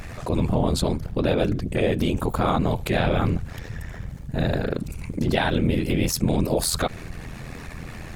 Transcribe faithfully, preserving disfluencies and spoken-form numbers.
Och de har en sån. Och det är väl eh, Dinko Khan och även eh, Hjelm i, i viss mån Oskar.